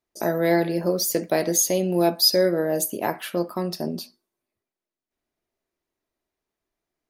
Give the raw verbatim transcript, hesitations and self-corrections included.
are rarely hosted by the same web server as the actual content.